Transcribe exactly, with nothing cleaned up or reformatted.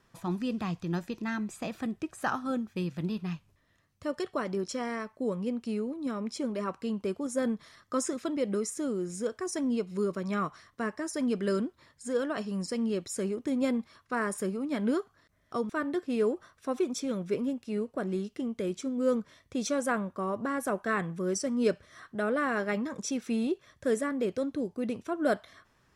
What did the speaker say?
Phóng viên Đài Tiếng nói Việt Nam sẽ phân tích rõ hơn về vấn đề này. Theo kết quả điều tra của nghiên cứu nhóm Trường Đại học Kinh tế Quốc dân, có sự phân biệt đối xử giữa các doanh nghiệp vừa và nhỏ và các doanh nghiệp lớn, giữa loại hình doanh nghiệp sở hữu tư nhân và sở hữu nhà nước. Ông Phan Đức Hiếu, Phó Viện trưởng Viện Nghiên cứu Quản lý Kinh tế Trung ương thì cho rằng có ba rào cản với doanh nghiệp, đó là gánh nặng chi phí, thời gian để tuân thủ quy định pháp luật